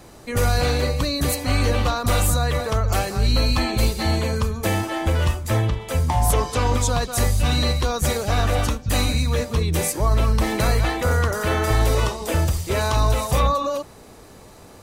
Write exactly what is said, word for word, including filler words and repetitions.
Right means being by my side, girl, I need you. So don't try to flee, cause you have to be with me this one night, girl.